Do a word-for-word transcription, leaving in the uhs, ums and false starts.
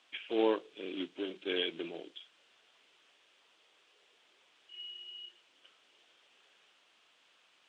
before uh, you print uh, the mold.